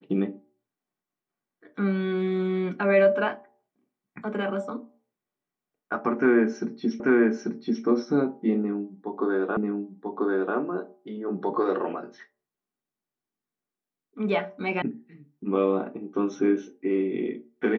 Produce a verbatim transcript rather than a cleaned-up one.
Gine. Mm, a ver, otra, otra razón. Aparte de ser chiste, de ser chistosa, tiene un poco de drama, tiene un poco de drama y un poco de romance. Ya, me gana. Va, va. Entonces, eh, te